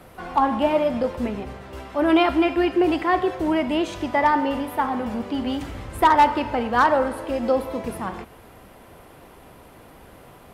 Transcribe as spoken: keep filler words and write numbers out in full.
और गहरे दुख में हैं। उन्होंने अपने ट्वीट में लिखा कि पूरे देश की तरह मेरी सहानुभूति भी सारा के परिवार और उसके दोस्तों के साथ है।